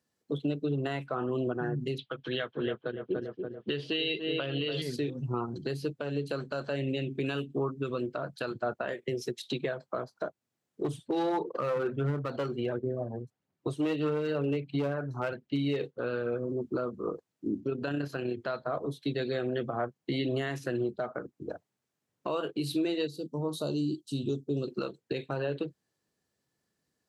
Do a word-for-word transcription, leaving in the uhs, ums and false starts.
उसने कुछ नए कानून बनाए थे इस प्रक्रिया को लेकर। जैसे पहले से हाँ जैसे पहले चलता था इंडियन पिनल कोड जो बनता चलता था अठारह सौ साठ के आसपास था, उसको जो है बदल दिया गया है। उसमें जो है हमने किया है भारतीय मतलब जो दंड संहिता था उसकी जगह हमने भारतीय न्याय संहिता कर दिया। और इसमें जैसे बहुत सारी चीजों पे मतलब देखा जाए तो